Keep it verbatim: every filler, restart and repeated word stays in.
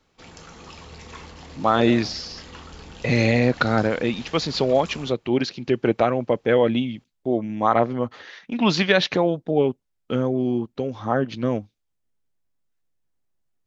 Mas, é, cara, é, e, tipo assim, são ótimos atores que interpretaram o papel ali, pô, maravilhoso. Inclusive, acho que é o, pô, é o Tom Hardy, não.